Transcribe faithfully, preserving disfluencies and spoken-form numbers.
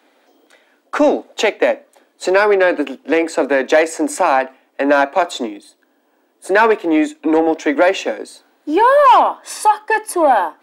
Cool, check that. So now we know the lengths of the adjacent side and the hypotenuse. So now we can use normal trig ratios. Yeah, soccer tour.